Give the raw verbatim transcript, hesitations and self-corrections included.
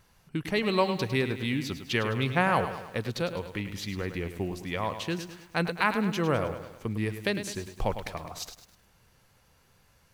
who came along to hear the views of Jeremy Howe, editor of B B C Radio four's The Archers, and Adam Jarrell from the Offensive podcast.